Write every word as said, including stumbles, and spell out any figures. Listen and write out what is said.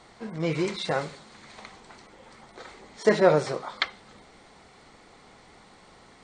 מביא שם ספר הזוהר.